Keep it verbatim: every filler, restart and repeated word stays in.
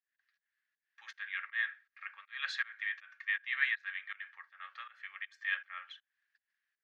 Posteriorment, reconduí la seva activitat creativa i esdevingué un important autor de figurins teatrals.